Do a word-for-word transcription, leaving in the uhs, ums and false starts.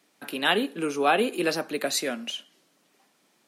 maquinari, l'usuari i les aplicacions.